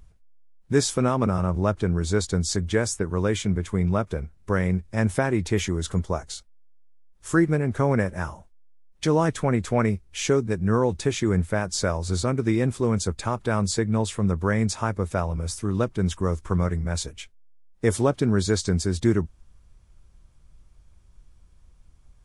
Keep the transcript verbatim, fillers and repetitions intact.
This phenomenon of leptin resistance suggests that relation between leptin, brain, and fatty tissue is complex. Friedman and Cohen et al. July twenty twenty, showed that neural tissue in fat cells is under the influence of top-down signals from the brain's hypothalamus through leptin's growth-promoting message. If leptin resistance is due to